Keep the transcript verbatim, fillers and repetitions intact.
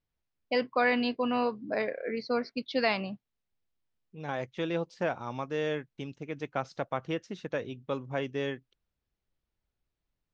Help করেনি, কোনো resource কিচ্ছু দেয়নি? না, অ্যাকচুয়ালি হচ্ছে আমাদের টিম থেকে যে কাজটা পাঠিয়েছি সেটা ইকবাল ভাইদের